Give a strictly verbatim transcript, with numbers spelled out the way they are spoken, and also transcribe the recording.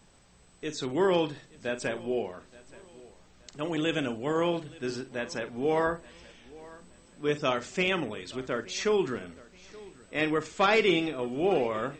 It's a world that's at war. Don't we live in a world that's at war with our families, with our children? And we're fighting a war